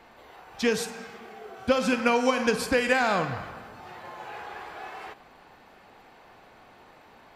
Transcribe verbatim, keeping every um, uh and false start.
just doesn't know when to stay down.